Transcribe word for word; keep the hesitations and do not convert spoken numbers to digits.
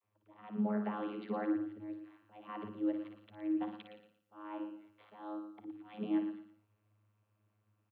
to add more value to our listeners by having you assist our investors buy, sell, and finance